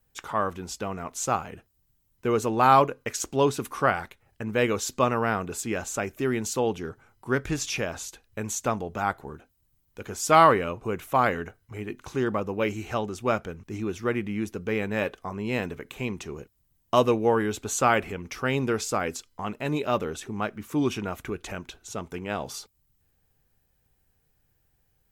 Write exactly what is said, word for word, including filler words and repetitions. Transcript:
carved in stone outside. There was a loud, explosive crack, and Vago spun around to see a Cytherian soldier grip his chest and stumble backward. The Casario who had fired made it clear by the way he held his weapon that he was ready to use the bayonet on the end if it came to it. Other warriors beside him trained their sights on any others who might be foolish enough to attempt something else.